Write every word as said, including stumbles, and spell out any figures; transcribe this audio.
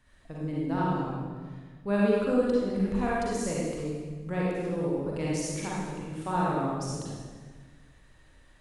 of Mindanao, where we could, in comparative safety, break the law against the traffic in firearms